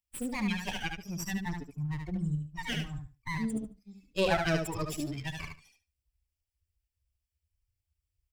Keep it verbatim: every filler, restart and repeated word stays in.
ซึ่งการนี้แอปพลิเคชันบางจุดของมันก็มีนะคะอ่า เอ แอล แอล Go To เนี่ยนะคะ